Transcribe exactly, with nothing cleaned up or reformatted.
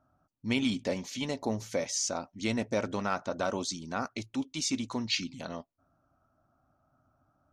Melita infine confessa, viene perdonata da Rosina e tutti si riconciliano.